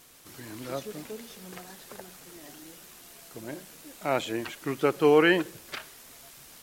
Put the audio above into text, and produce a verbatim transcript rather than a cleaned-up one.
È andato? I scrutatori sono Marasco e Martinelli. Com'è? Ah sì, scrutatori.